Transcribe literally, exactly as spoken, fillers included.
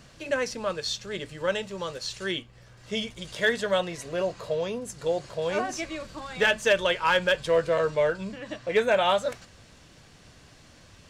recognize him on the street. If you run into him on the street, he, he carries around these little coins, gold coins. I'll give you a coin. That said, like, I met George R. R. Martin. Like, isn't that awesome?